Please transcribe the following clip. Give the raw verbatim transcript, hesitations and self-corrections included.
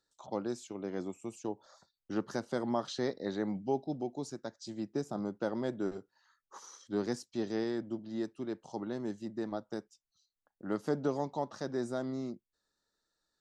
scroller sur les réseaux sociaux. Je préfère marcher et j'aime beaucoup, beaucoup cette activité. Ça me permet de, de respirer, d'oublier tous les problèmes et vider ma tête. Le fait de rencontrer des amis